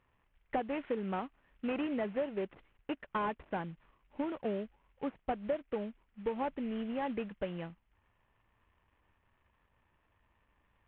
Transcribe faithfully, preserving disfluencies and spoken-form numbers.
ਕਦੇ ਫਿਲਮਾਂ ਮੇਰੀ ਨਜ਼ਰ ਵਿੱਚ ਇੱਕ ਆਰਟ ਸਨ, ਹੁਣ ਉਹ ਉਸ ਪੱਧਰ ਤੋਂ ਬਹੁਤ ਨੀਵੀਆਂ ਡਿੱਗ ਪਈਆਂ।